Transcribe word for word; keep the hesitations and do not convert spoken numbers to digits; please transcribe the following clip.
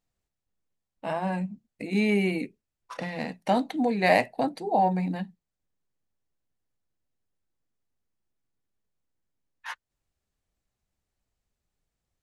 Ah, e é, tanto mulher quanto homem, né?